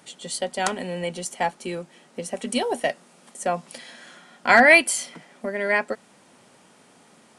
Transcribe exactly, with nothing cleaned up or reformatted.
just shut down, and then they just have to they just have to deal with it. So, all right, we're gonna wrap her.